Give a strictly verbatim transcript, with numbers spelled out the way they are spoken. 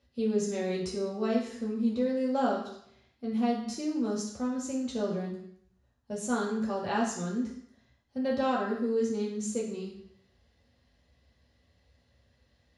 He was married to a wife whom he dearly loved, and had two most promising children, a son called Asmund, and a daughter who was named Signy.